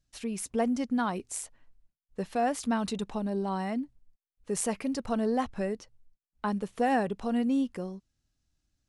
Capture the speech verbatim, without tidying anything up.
three splendid knights, the first mounted upon a lion, the second upon a leopard, and the third upon an eagle.